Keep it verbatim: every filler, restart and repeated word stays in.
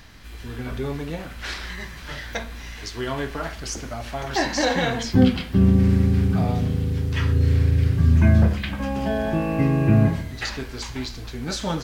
We're going to do them again. Because we only practiced about five or six tunes. Um, just get this beast in tune. This one's